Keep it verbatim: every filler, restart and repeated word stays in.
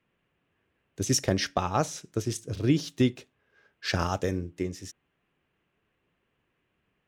Das ist kein Spaß, das ist richtig Schaden, den sie